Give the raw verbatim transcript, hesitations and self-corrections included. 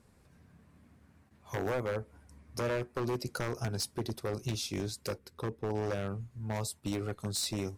However, there are political and spiritual issues that the couple learn must be reconciled.